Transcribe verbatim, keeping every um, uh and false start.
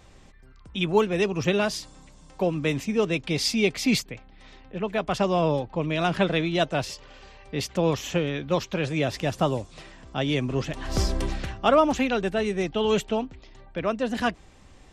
y vuelve de Bruselas convencido de que sí existe. Es lo que ha pasado con Miguel Ángel Revilla tras estos eh, dos, tres días que ha estado allí en Bruselas. Ahora vamos a ir al detalle de todo esto, pero antes deja